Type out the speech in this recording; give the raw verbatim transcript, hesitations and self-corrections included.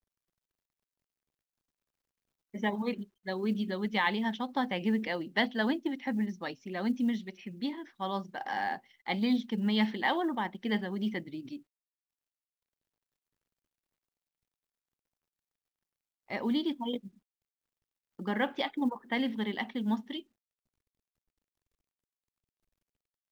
زودي زودي زودي عليها شطة هتعجبك قوي، بس لو انت بتحبي السبايسي. لو انت مش بتحبيها فخلاص بقى قللي الكمية في الأول وبعد كده زودي تدريجي. آه، قولي لي طيب، جربتي أكل مختلف غير الأكل المصري؟